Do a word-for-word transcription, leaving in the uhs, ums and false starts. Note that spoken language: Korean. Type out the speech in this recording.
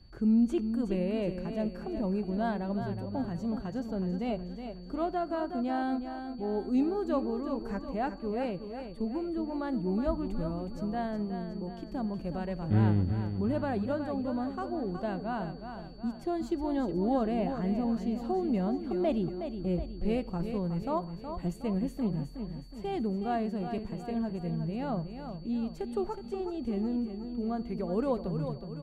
금지급의 가장 큰 병이구나 라고 하면서 조금 관심을 가졌었는데, 그러다가 그냥 뭐 의무적으로 각 대학교에 조금 조금만 용역을 줘요. 진단 뭐 키트 한번 개발해봐라, 음. 뭘 해봐라, 이런 정도만 하고 오다가 이천십오 년 오월에 안성시 서운면 현메리 배과수원에서 발생을 했습니다. 새 농가에서 이게 발생을 하게 되는데요. 이 최초 확진이 되는 동안 되게 어려웠던 거죠.